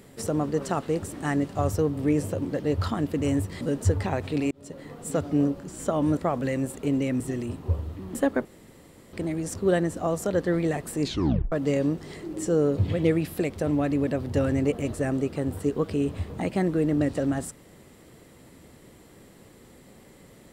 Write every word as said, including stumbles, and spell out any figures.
Some of the topics, and it also raised some, the confidence to calculate certain some problems in them easily. Separate secondary school, and it's also that a relaxation for them to, when they reflect on what they would have done in the exam, they can say, okay, I can go in the mental math